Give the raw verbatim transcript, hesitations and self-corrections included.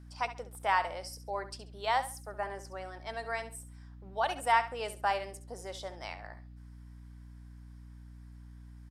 protected status, or T P S, for Venezuelan immigrants. What exactly is Biden's position there?